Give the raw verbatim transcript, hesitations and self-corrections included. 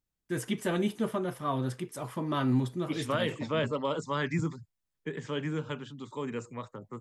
Das gibt es aber nicht nur von der Frau, das gibt es auch vom Mann. Musst du nach Ich Österreich weiß, ich weiß, kommen. aber es war halt diese, es war diese halt bestimmte Frau, die das gemacht hat.